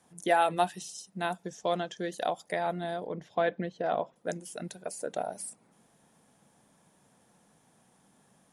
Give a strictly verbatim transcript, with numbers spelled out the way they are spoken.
ja, mache ich nach wie vor natürlich auch gerne und freut mich ja auch, wenn das Interesse da ist.